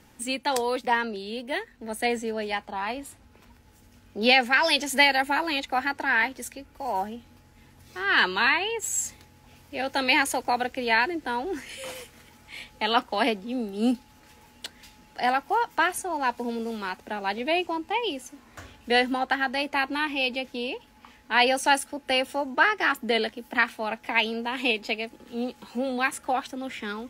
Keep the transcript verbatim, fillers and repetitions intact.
Visita hoje da amiga, vocês viram aí atrás. E é valente, essa daí é valente, corre atrás, diz que corre. Ah, mas eu também já sou cobra criada, então ela corre de mim. Ela passou lá pro rumo do mato pra lá, de vez em quando é isso. Meu irmão tava deitado na rede aqui, aí eu só escutei, foi o bagaço dele aqui pra fora, caindo da rede, cheguei rumo as costas no chão.